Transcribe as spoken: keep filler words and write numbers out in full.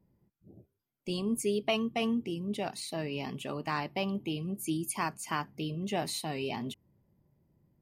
點指兵兵點着誰人做大兵，點指察察點着誰人